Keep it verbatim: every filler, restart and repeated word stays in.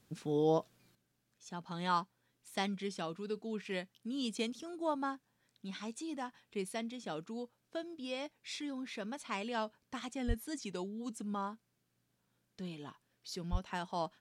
福。小朋友，三只小猪的故事你以前听过吗？你还记得这三只小猪分别是用什么材料搭建了自己的屋子吗？对了，熊猫太后